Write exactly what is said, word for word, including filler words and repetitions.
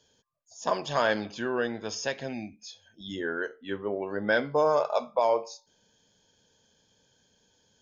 Sometime during the second year, you will remember about